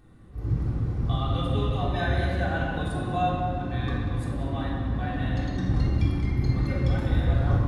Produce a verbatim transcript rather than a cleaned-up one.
દોસ્તો તો અમે આવીએ છીએ હાલ કોસંબા અને કોસંબામાં એક ભાઈને મતલબ માટે